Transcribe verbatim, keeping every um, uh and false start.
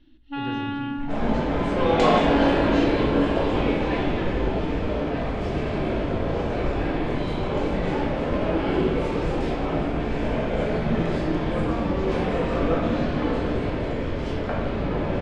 It doesn't keep